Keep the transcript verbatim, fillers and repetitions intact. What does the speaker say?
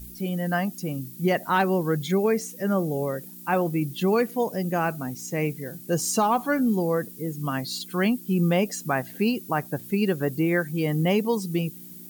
eighteen and nineteen. Yet I will rejoice in the Lord. I will be joyful in God my Savior. The sovereign Lord is my strength. He makes my feet like the feet of a deer. He enables me